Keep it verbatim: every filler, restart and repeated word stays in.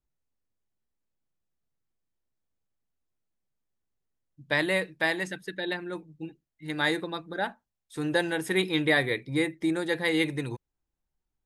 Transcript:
पहले पहले सबसे पहले हम लोग हुमायूं का मकबरा, सुंदर नर्सरी, इंडिया गेट, ये तीनों जगह एक दिन घूम।